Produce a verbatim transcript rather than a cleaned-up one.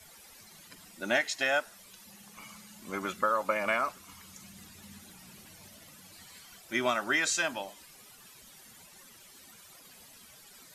The next step, move his barrel band out. We want to reassemble